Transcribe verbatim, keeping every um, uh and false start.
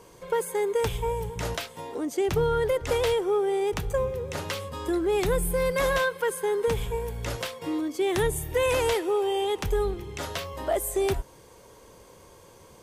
पसंद है मुझे बोलते हुए तुम, तुम्हें हंसना पसंद है मुझे हंसते हुए तुम, बस